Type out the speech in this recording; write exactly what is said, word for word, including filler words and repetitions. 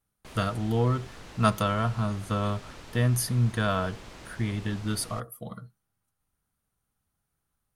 that Lord Nataraja, the dancing god, created this art form.